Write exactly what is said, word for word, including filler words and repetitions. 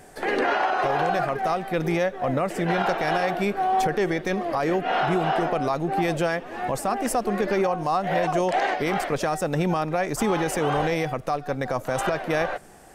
उन्होंने हड़ताल कर दी है और नर्स यूनियन का कहना है कि छठे वेतन आयोग भी उनके ऊपर लागू किए जाएं और साथ ही साथ उनके कई और मांग है जो एम्स प्रशासन नहीं मान रहा है। इसी वजह से उन्होंने ये हड़ताल करने का फैसला किया है।